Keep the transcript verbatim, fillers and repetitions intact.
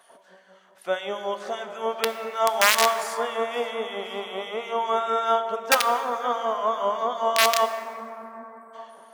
فيؤخذ بالنواصي والأقدام